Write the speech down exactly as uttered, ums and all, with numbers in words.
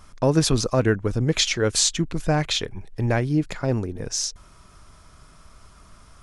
All this was uttered with a mixture of stupefaction and naive kindliness.